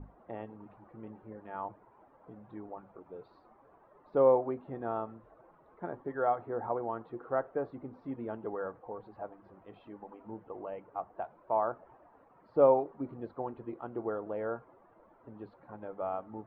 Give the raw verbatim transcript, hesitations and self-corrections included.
and we can come in here now and do one for this. So we can um, kind of figure out here how we want to correct this. You can see the underwear, of course, is having some issue when we move the leg up that far. So we can just go into the underwear layer and just kind of uh, move